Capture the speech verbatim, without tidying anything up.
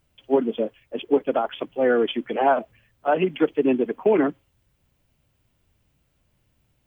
Ford was a, as orthodox a player as you could have. Uh, he drifted into the corner.